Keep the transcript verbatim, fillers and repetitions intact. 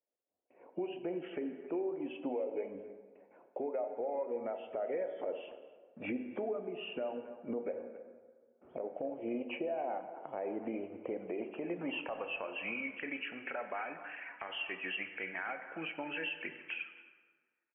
Os benfeitores do além colaboram nas tarefas de tua missão no bem. É o convite a, a ele entender que ele não estava sozinho, que ele tinha um trabalho a ser desempenhado com os bons espíritos.